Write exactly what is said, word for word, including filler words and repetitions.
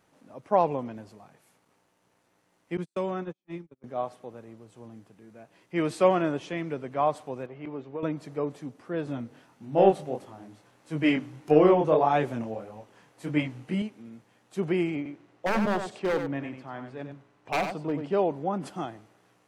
a problem in his life. He was so unashamed of the gospel that he was willing to do that. He was so unashamed of the gospel that he was willing to go to prison multiple times, to be boiled alive in oil, to be beaten, to be almost killed many times, and possibly killed one time